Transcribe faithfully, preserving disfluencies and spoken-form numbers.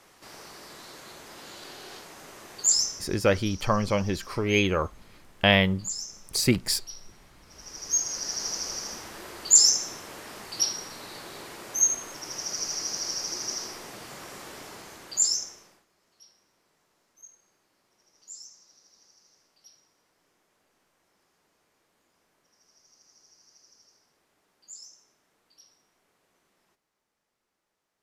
is that he turns on his creator and seeks